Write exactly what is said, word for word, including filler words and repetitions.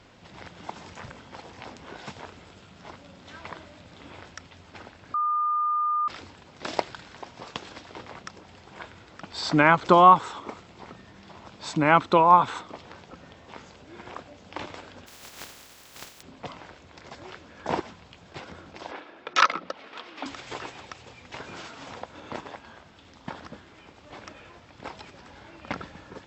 Snapped off, snapped off.